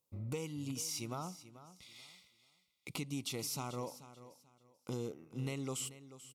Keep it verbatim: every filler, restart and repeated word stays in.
bellissima che dice Saro eh, nello